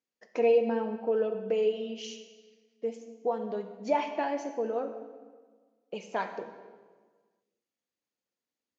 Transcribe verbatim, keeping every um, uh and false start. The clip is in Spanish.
crema, un color beige. Entonces, cuando ya está de ese color, exacto.